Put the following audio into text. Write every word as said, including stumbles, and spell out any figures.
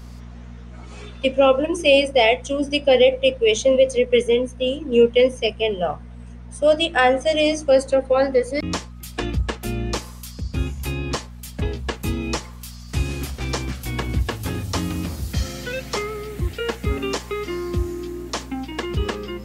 The problem says that choose the correct equation which represents the Newton's second law. So the answer is, first of all, this is